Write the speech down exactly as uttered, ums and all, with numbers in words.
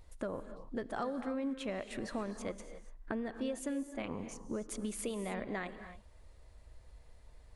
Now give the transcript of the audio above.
thought that the old ruined church was haunted, and that fearsome things were to be seen there at night.